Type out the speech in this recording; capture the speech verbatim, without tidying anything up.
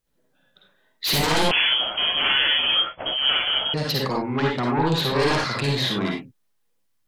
Sinadura askeratzeko hamaika modu zeudela jakin zuen.